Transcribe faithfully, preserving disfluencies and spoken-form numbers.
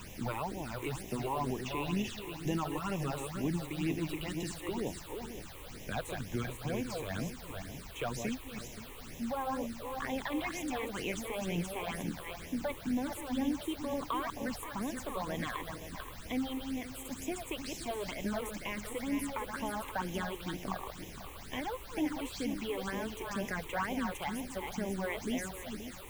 Well, if the law would change, then a lot of us wouldn't be able to get to school. That's a good point, Sam. Chelsea? Well, I understand what you're saying, Sam, but most young people aren't responsible enough. I mean, statistics show that most accidents are caused by young people. I don't think we should be allowed to take our driving tests until we're at least